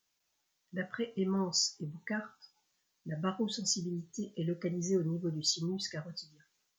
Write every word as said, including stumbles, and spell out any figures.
D'après Emmans et Burkhardt, la barosensibilité est localisée au niveau du sinus carotidien.